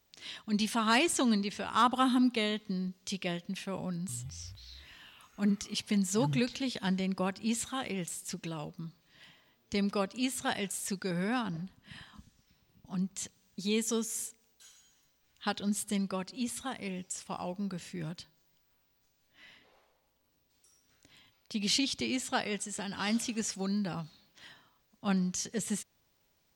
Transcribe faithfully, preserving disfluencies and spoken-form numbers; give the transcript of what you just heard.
Und die Verheißungen, die für Abraham gelten, die gelten für uns. Und ich bin so glücklich, an den Gott Israels zu glauben, dem Gott Israels zu gehören. Und Jesus hat uns den Gott Israels vor Augen geführt. Die Geschichte Israels ist ein einziges Wunder. Und es ist